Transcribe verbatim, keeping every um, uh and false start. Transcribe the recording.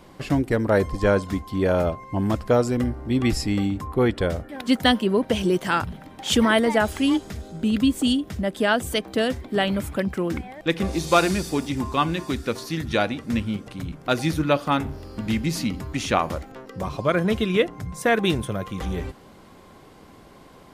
Camera एहतजाज भी किया। मोहम्मद काजिम, बीबीसी, कोयटा। जितना कि वो पहले था। Shumaila Jafri, BBC, Nakyal sector, line of control. लेकिन इस बारे में फौजी हुकाम ने कोई तफसील जारी नहीं की। अजीजुल्लाह खान, बीबीसी, पेशावर। बाखबर रहने के लिए सैरबीन सुना कीजिए।